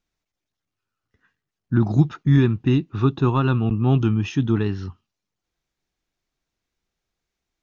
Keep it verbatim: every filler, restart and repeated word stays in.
Le groupe U M P votera l'amendement de Monsieur Dolez.